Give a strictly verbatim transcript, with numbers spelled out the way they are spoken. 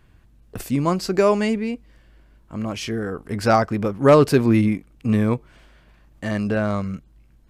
a few months ago, maybe. I'm not sure exactly, but relatively new. And um,